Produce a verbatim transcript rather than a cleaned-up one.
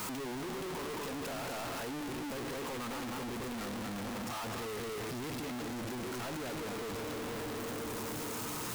ಇದು ಉಡುಗೊರೆ ಕೊಡೋಕ್ಕಿಂತ ಐದು ರೂಪಾಯಿ ಕೇಳ್ಕೊಳ್ಳೋಣ ಅಂದ್ಕೊಂಡಿದ್ದೆ ನಾನು. ಆದರೆ ಎ ಟಿ ಎಂ ಇದು ಖಾಲಿ ಆಗಿರೋದು.